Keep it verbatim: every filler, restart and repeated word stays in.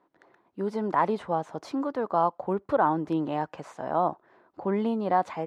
요즘 날이 좋아서 친구들과 골프 라운딩 예약했어요. 골린이라 잘